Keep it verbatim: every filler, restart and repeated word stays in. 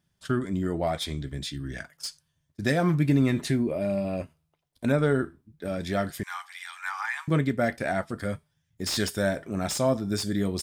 Crew, and you're watching DaVinci Reacts. Today I'm going to be getting into uh, another uh, Geography Now video. Now I am going to get back to Africa. It's just that when I saw that this video was